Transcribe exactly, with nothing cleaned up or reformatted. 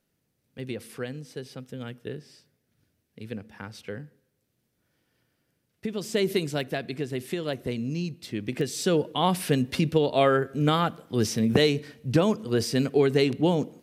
Maybe a friend says something like this, even a pastor. People say things like that because they feel like they need to, because so often people are not listening. They don't listen or they won't